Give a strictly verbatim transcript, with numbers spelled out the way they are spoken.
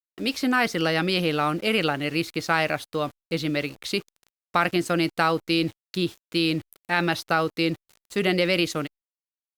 Miksi naisilla ja miehillä on erilainen riski sairastua esimerkiksi Parkinsonin tautiin, kihtiin, M S-tautiin, sydän- ja verisuonisairauksiin?